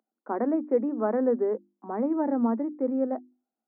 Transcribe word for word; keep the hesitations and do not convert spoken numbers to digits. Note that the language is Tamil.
கடலை செடி வரலுது, மழை வர்ற மாதிரி தெரியல.